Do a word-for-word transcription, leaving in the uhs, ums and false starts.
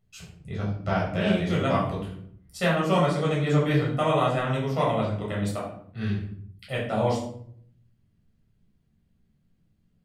isot päättäjät, niin, isot kyllä. papput. Sehän on Suomessa kuitenkin iso bisnes. Tavallaan sehän on niin kuin suomalaisen tukemista, mm. että ost